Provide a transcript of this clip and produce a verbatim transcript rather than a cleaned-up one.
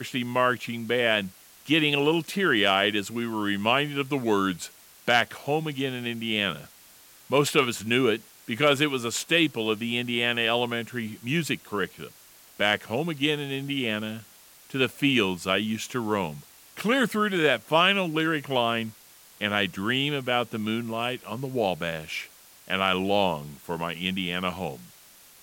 University Marching Band, getting a little teary-eyed as we were reminded of the words, "Back Home Again in Indiana." Most of us knew it because it was a staple of the Indiana elementary music curriculum. Back home again in Indiana, to the fields I used to roam. Clear through to that final lyric line, and I dream about the moonlight on the Wabash, and I long for my Indiana home.